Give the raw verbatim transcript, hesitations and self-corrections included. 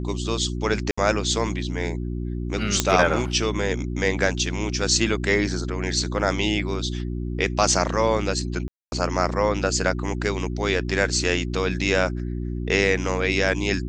Ops dos por el tema de los zombies, me, me Mm, gustaba claro. mucho, me, me enganché mucho así, lo que dices, reunirse con amigos, eh, pasar rondas, intentar pasar más rondas, era como que uno podía tirarse ahí todo el día, eh, no veía ni el